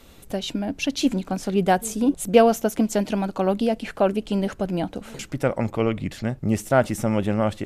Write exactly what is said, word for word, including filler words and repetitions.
Jesteśmy przeciwni konsolidacji z Białostockim Centrum Onkologii jakichkolwiek innych podmiotów. Szpital onkologiczny nie straci samodzielności